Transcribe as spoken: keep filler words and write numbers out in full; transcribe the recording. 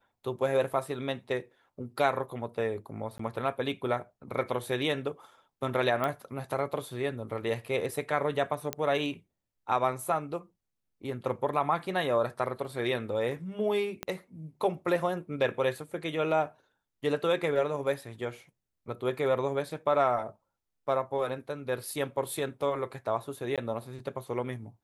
Tú puedes ver fácilmente un carro, como te, como se muestra en la película, retrocediendo, pero en realidad no, est- no está retrocediendo. En realidad es que ese carro ya pasó por ahí avanzando y entró por la máquina y ahora está retrocediendo. Es muy, es complejo de entender. Por eso fue que yo la, yo la tuve que ver dos veces, Josh. La tuve que ver dos veces para, para poder entender cien por ciento lo que estaba sucediendo. No sé si te pasó lo mismo.